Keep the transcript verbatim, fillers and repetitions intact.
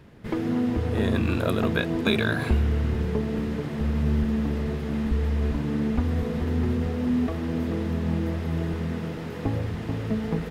in a little bit later.